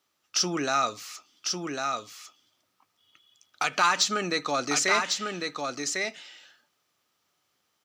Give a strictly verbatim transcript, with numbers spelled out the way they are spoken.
True love, true love. Attachment they call, they say. Attachment they call, they say.